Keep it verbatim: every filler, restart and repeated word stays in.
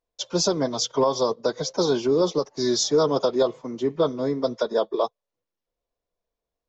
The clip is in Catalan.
expressament exclosa d'aquestes ajudes l'adquisició de material fungible no inventariable.